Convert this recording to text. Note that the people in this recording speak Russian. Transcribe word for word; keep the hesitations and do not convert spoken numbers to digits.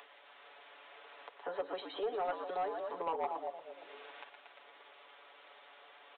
Запусти новостной блок.